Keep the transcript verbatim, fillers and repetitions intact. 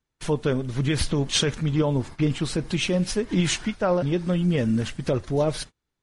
kwotę dwudziestu trzech milionów pięciuset tysięcy i szpital jednoimienny, szpital puławski.